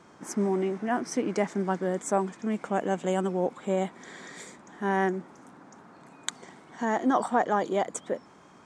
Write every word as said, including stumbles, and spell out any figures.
this morning. I've been absolutely deafened by bird song. It's been really quite lovely on the walk here. Um, uh, not quite light yet, but